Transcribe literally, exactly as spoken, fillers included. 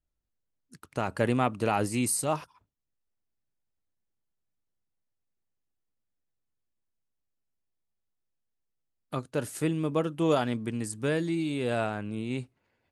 بتاع كريم عبد العزيز، صح؟ اكتر فيلم برضو يعني بالنسبة لي يعني ايه،